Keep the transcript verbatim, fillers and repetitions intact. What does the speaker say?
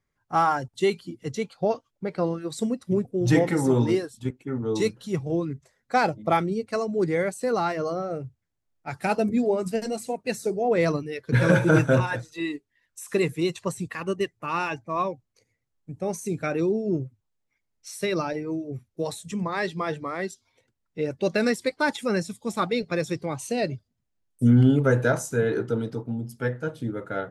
a Jake, é Jake Rowling, como é que é? Eu sou muito ruim com o nome inglês. Jake Rowling. Jake Rowling. Cara, pra mim aquela mulher, sei lá, ela a cada mil anos vai nascer uma pessoa igual ela, né? Com aquela habilidade de escrever, tipo assim, cada detalhe e tal. Então, assim, cara, eu sei lá, eu gosto demais, demais, demais. É, tô até na expectativa, né? Você ficou sabendo? Parece que vai ter uma série. Sim, vai ter a série. Eu também tô com muita expectativa, cara.